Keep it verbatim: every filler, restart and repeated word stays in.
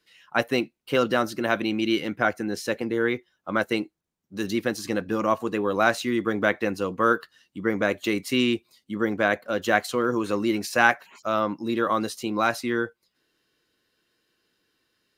I think Caleb Downs is going to have an immediate impact in the secondary. Um, I think the defense is going to build off what they were last year. You bring back Denzel Burke, you bring back J T, you bring back uh, Jack Sawyer, who was a leading sack um, leader on this team last year.